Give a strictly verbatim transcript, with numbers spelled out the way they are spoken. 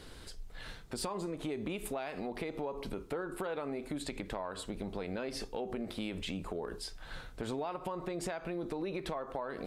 The song's in the key of B flat, and we'll capo up to the third fret on the acoustic guitar so we can play nice open key of G chords. There's a lot of fun things happening with the lead guitar part,